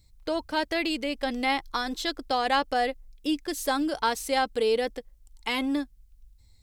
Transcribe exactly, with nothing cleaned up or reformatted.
धोखाधड़ी दे कन्नै आंशक तौरा पर इक संघ आसेआ प्रेरत ऐन्न.